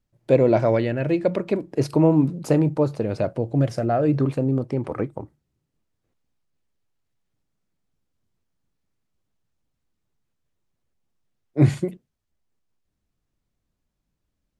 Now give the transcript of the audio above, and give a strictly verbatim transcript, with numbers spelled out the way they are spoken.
Pero la hawaiana es rica porque es como un semi postre, o sea, puedo comer salado y dulce al mismo tiempo, rico.